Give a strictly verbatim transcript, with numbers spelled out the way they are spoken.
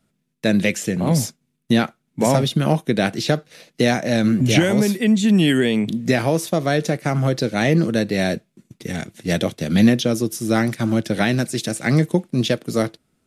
dann wechseln wow. muss. Ja, das wow. habe ich mir auch gedacht. Ich habe der, ähm, der German Haus, Engineering. Der Hausverwalter kam heute rein oder der, der, ja doch, der Manager sozusagen kam heute rein, hat sich das angeguckt und ich habe gesagt,